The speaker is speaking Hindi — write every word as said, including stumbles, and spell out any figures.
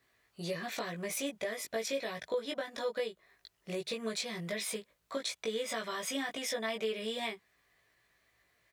यह फार्मेसी दस बजे रात को ही बंद हो गई, लेकिन मुझे अंदर से कुछ तेज आवाजें आती सुनाई दे रही हैं।